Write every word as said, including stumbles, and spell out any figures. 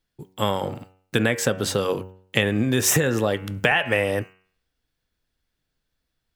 um the next episode, and it says like Batman.